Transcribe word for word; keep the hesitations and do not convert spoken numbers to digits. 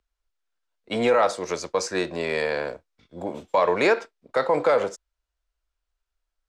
И не раз уже за последние пару лет, как вам кажется?